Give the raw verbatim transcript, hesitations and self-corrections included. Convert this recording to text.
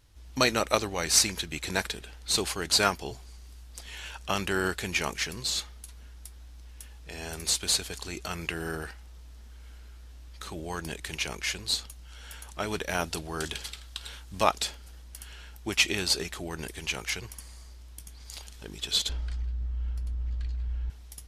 might not otherwise seem to be connected. So for example, under conjunctions, and specifically under coordinate conjunctions, I would add the word but, which is a coordinate conjunction. Let me just